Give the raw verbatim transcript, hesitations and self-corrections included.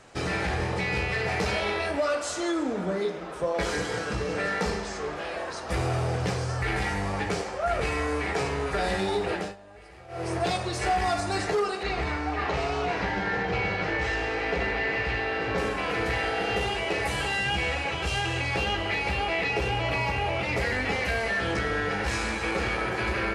Hey, what you waiting for? Thank you so much. Let's do it again.